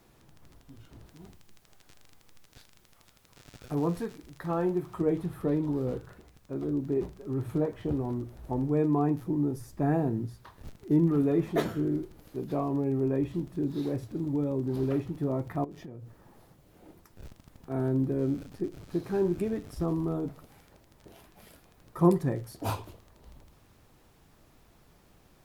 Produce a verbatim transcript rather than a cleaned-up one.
I want a kind of create a framework, a little bit reflection on, on where mindfulness stands in relation to the Dharma, in relation to the Western world, in relation to our culture, and um, to, to kind of give it some uh, context.